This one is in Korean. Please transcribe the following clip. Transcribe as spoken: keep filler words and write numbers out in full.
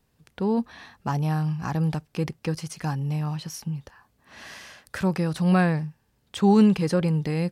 또 마냥 아름답게 느껴지지가 않네요 하셨습니다. 그러게요. 정말 좋은 계절인데